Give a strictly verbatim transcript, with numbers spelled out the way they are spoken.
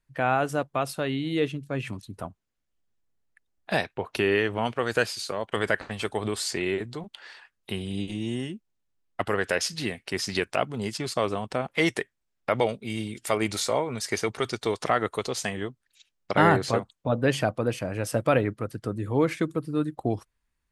Casa, passo aí e a gente vai junto, então. É, porque vamos aproveitar esse sol, aproveitar que a gente acordou cedo e aproveitar esse dia, que esse dia tá bonito e o solzão tá. Eita, tá bom. E falei do sol, não esqueceu o protetor, traga que eu tô sem, viu? Traga aí Ah, o pode, seu. pode deixar, pode deixar. Já separei o protetor de rosto e o protetor de corpo.